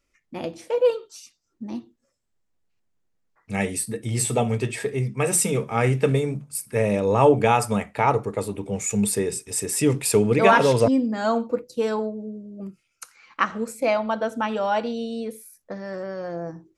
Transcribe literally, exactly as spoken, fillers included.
É diferente, né? Ah, isso, isso dá muita diferença. Mas assim, aí também, é, lá o gás não é caro por causa do consumo ser excessivo, porque você é Eu obrigado a acho usar. que não, porque o, a Rússia é uma das maiores